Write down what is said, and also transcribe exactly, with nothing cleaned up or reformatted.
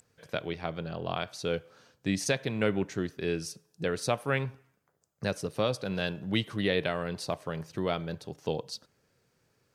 that we have in our life. So the second noble truth is there is suffering. That's the first. And then we create our own suffering through our mental thoughts.